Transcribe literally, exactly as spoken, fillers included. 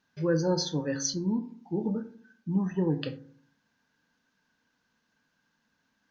voisins sont Versigny, Courbe, Nouvion et Cappy.